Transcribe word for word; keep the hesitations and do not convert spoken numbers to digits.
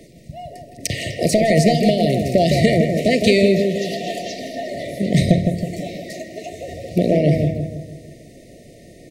It's alright, it's not mine, but thank you. Might wanna